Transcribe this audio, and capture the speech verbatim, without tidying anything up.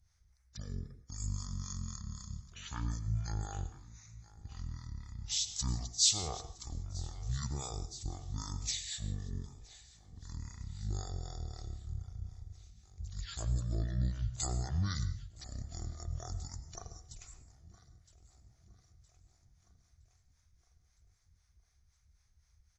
c'è una sterzata, una virata verso la, diciamo, l'allontanamento dalla madrepatria.